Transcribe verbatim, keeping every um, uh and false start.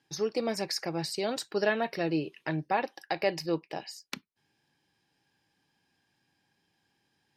Les últimes excavacions podran aclarir, en part, aquests dubtes.